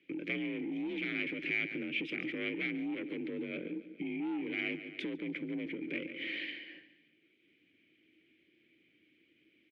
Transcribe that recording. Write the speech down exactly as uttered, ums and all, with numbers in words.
但是名义上来说，他可能是想说让你有更多的余裕来做更充分的准备。